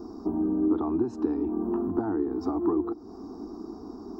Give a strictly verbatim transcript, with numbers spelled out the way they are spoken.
But on this day, barriers are broken.